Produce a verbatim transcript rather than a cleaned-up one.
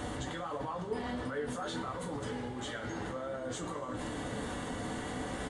كده على بعضه ما ينفعش تعرفوا ما تحبوش يعني، فشكرا.